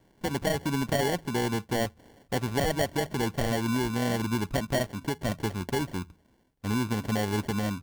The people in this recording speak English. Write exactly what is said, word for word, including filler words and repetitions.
put in the car seat in the car yesterday that, uh, that was right back yesterday, Tyler, when you were able to do the pump, pass, and kick competition with Casey. And he was going to come over, he said, man,